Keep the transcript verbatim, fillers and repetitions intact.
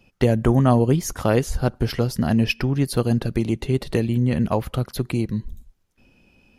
Der Donau-Ries-Kreis hat beschlossen, eine Studie zur Rentabilität der Linie in Auftrag zu geben.